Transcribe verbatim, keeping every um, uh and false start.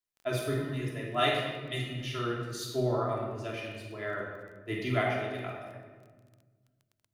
as frequently as they'd like, making sure to score on the possessions where they do actually get out there.